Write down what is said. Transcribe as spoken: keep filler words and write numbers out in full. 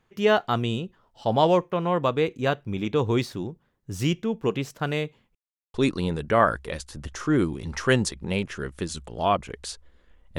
এতিয়া আমি সমাৱৰ্তনৰ বাবে ইয়াত মিলিত হৈছো, যিটো প্ৰতিষ্ঠানে completely in the dark as to the true intrinsic nature of physical objects.